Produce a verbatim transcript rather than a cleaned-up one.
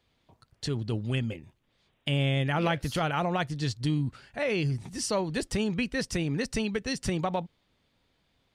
to the women. And I yes. like to try to, I don't like to just do, hey, this, so this team beat this team, this team beat this team, blah, blah, blah.